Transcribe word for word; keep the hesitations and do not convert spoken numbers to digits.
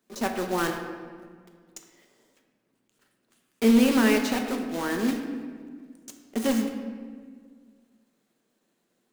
chapter one. In Nehemiah chapter one, it says,